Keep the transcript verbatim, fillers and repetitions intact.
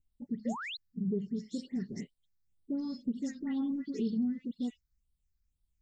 বেশি শিক্ষা যায়। তো কিছু একটা আমার মতো এই ধরনের কিছু